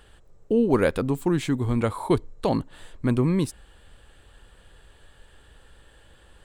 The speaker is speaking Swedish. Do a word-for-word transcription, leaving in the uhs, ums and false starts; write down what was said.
Året, då får du tjugohundrasjutton. Men då miss...